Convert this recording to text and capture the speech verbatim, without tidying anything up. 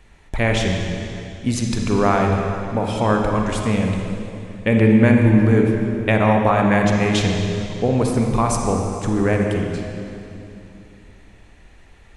Passion, easy to deride, but hard to understand, and in men who live at all by imagination, almost impossible to eradicate.